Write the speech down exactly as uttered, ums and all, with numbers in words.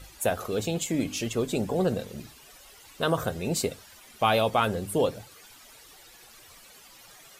在核心区域持球进攻的能力，那么很明显八一八能做的。